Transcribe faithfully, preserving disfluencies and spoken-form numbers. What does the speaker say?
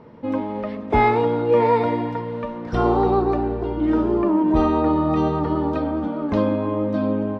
但愿同入梦。